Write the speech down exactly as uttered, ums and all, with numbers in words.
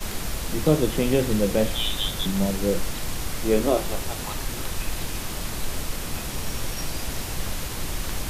Because the changes in the bench is moderate, we have not